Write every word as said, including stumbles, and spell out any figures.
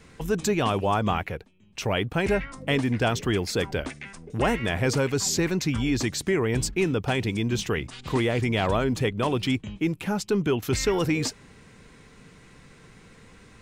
of the D I Y market, trade painter and industrial sector. Wagner has over seventy years experience in the painting industry, creating our own technology in custom-built facilities